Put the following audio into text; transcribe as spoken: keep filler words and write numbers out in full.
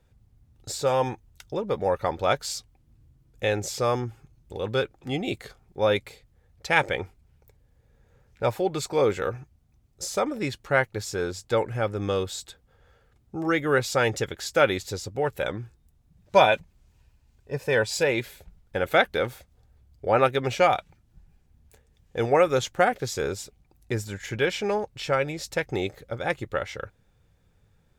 some a little bit more complex, and some a little bit unique, like tapping. Now, full disclosure, some of these practices don't have the most rigorous scientific studies to support them, but if they are safe and effective, why not give them a shot? And one of those practices is the traditional Chinese technique of acupressure.